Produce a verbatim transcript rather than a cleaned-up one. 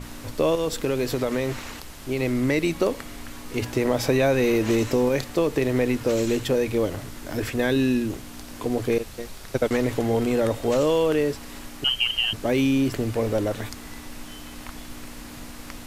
todos. Creo que eso también tiene mérito. Este, más allá de, de todo esto, tiene mérito el hecho de que, bueno, al final como que también es como unir a los jugadores, el país, no importa la región.